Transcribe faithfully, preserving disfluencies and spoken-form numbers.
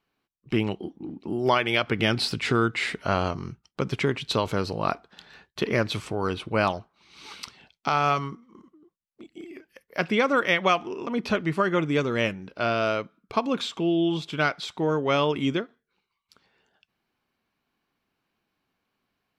being lining up against the church, um, but the church itself has a lot to answer for as well. Um, at the other end, well, let me tell you, before I go to the other end, uh, public schools do not score well either.